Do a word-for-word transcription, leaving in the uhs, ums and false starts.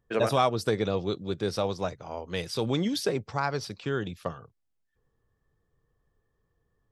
That's what I was thinking of with, with this. I was like, oh man. So when you say private security firm,